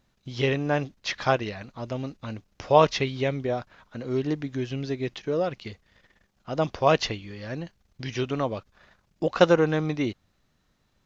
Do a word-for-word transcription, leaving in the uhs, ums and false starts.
yerinden çıkar yani. Adamın hani poğaça yiyen bir, hani öyle bir gözümüze getiriyorlar ki adam poğaça yiyor yani. Vücuduna bak. O kadar önemli değil.